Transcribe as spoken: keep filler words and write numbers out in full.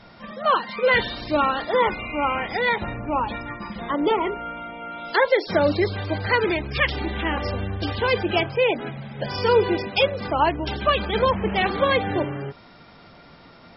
Much left, right, left, right, left, right. And then, other soldiers will come and attack the castle and try to get in, but soldiers inside will fight them off with their rifles.